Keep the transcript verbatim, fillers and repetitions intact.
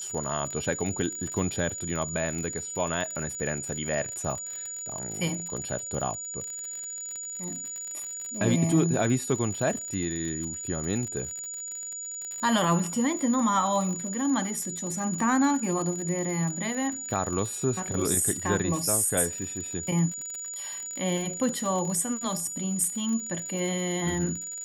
suonato, cioè comunque il, il concerto di una band che suona è un'esperienza diversa da un sì. concerto rap. Sì. Hai, tu hai visto concerti ultimamente? Allora, ultimamente no, ma ho in programma adesso c'ho Santana che vado a vedere a breve. Carlos, Carlos il chitarrista, ok, sì, sì, sì. sì. E poi c'ho quest'anno Springsteen perché mm-hmm.